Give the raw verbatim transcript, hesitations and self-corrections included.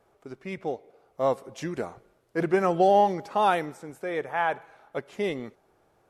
for the people of Judah. It had been a long time since they had had a king.